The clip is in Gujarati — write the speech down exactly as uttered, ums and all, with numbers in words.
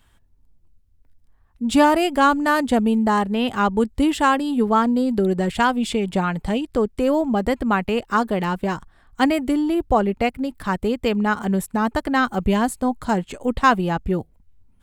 જ્યારે ગામના જમીનદારને આ બુદ્ધિશાળી યુવાનની દુર્દશા વિશે જાણ થઈ તો તેઓ મદદ માટે આગળ આવ્યા અને દિલ્હી પોલિટેકનિક ખાતે તેમના અનુસ્નાતકના અભ્યાસનો ખર્ચ ઉઠાવી આપ્યો.